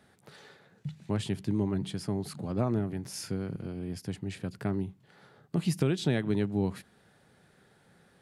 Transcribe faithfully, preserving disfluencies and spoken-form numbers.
właśnie w tym momencie są składane, a więc jesteśmy świadkami no, historycznej, jakby nie było